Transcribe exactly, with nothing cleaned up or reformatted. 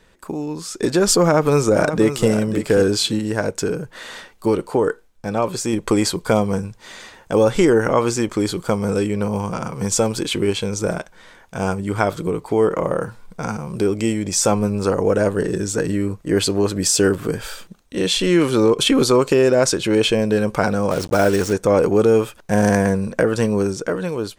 Cools. It just so happens that happens they came that they because came. she had to go to court, and obviously the police will come and, well, here obviously the police will come and let you know um, in some situations that um, you have to go to court, or um, they'll give you the summons or whatever it is that you you're supposed to be served with. Yeah, she was she was okay. That situation didn't pan out as badly as they thought it would have, and everything was everything was